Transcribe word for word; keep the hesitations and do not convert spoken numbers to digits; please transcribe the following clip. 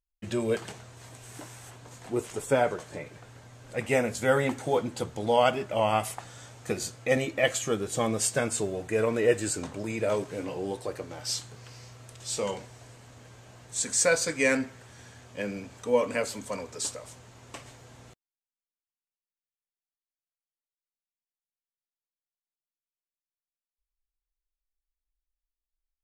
do it with the fabric paint. Again, it's very important to blot it off, because any extra that's on the stencil will get on the edges and bleed out, and it'll look like a mess. So, success again, and go out and have some fun with this stuff.